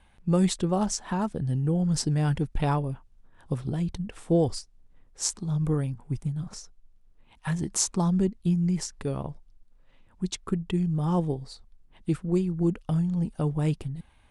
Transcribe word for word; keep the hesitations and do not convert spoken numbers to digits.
Most of us have an enormous amount of power, of latent force, slumbering within us, as it slumbered in this girl, which could do marvels if we would only awaken it.